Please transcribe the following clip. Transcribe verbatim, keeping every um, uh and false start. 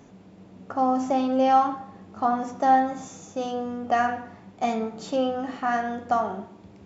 Koh Seng Leong Constance Singam and Chin Harn Tong